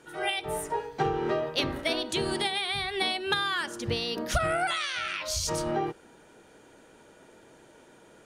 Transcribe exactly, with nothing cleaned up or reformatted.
Fritz, if they do, then they must be crushed.